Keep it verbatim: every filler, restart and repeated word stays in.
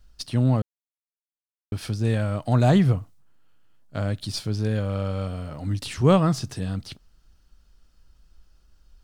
questions euh, se faisaient euh, en live, euh, qui se faisaient euh, en multijoueur. Hein, c'était un petit